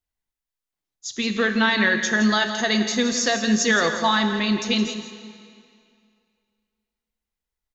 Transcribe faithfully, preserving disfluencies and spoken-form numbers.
Speedbird Niner, turn left heading two seven zero, climb and maintain